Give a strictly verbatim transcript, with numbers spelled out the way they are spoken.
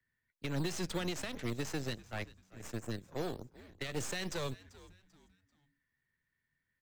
You know, this is twentieth century. This isn't like, this isn't old. They had a sense of